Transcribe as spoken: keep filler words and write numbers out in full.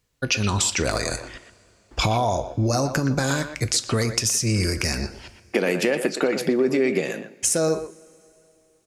in Australia. Paul, welcome back. It's great to see you again. G'day, Jeff. It's great to be with you again. So,